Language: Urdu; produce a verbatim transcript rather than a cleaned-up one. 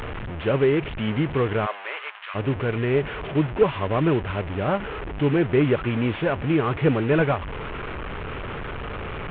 جب ایک ٹی وی پروگرام میں ایک جادوگر نے خود کو ہوا میں اٹھا دیا تو میں بے یقینی سے اپنی آنکھیں ملنے لگا۔